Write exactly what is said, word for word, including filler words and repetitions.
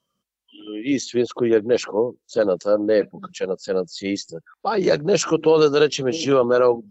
Истинско и Агнешко, цената не е покачена, цената си е иста. Па и Агнешко, тоа да, да речеме жива мера